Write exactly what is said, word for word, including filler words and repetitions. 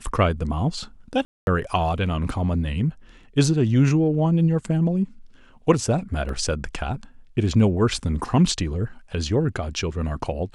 cried the Mouse. "That's a very odd and uncommon name. Is it a usual one in your family?" "What does that matter?" said the Cat. "It is no worse than Crumb Stealer, as your godchildren are called."